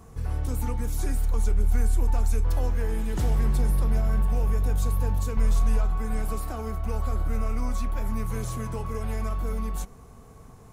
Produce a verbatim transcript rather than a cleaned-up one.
To zrobię wszystko, żeby wyszło tak, że tobie i nie powiem. Często miałem w głowie te przestępcze myśli, jakby nie zostały w blokach, by na ludzi pewnie wyszły. Dobro nie napełni